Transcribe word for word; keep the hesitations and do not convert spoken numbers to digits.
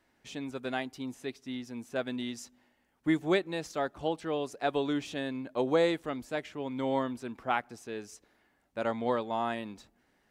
of the nineteen sixties and seventies, we've witnessed our culture's evolution away from sexual norms and practices that are more aligned